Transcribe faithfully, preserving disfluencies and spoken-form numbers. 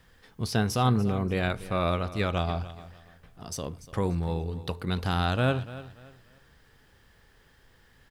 Och sen så använder de det för att göra alltså promo-dokumentärer.